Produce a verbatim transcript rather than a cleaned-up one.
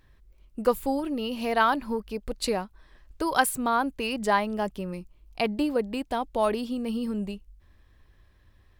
ਗ਼ਫੂਰ ਨੇ ਹੈਰਾਨ ਹੋ ਕੇ ਪੁੱਛਿਆ, ਤੂੰ ਅਸਮਾਨ ਤੇ ਜਾਏਂਗਾ ਕਿਵੇਂ? ਐਡੀ ਵੱਡੀ ਤਾਂ ਪੌੜੀ ਹੀ ਨਹੀਂ ਹੁੰਦੀ.